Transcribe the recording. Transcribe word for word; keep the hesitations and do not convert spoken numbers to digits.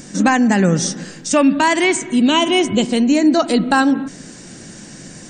Vándalos. Son padres y madres defendiendo el pan.